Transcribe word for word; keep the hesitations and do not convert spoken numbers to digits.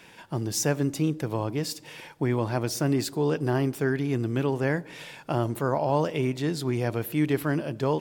On the seventeenth of August, we will have a Sunday school at nine thirty in the middle there um, for all ages. We have a few different adult